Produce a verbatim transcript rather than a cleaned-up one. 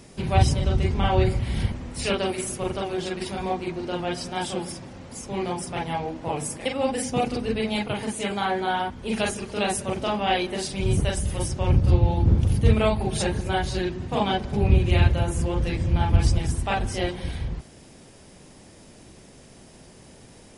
I właśnie do tych małych środowisk sportowych, żebyśmy mogli budować naszą wspólną, wspaniałą Polskę. Nie byłoby sportu, gdyby nie profesjonalna infrastruktura sportowa i też Ministerstwo Sportu w tym roku przeznaczy ponad pół miliarda złotych na właśnie wsparcie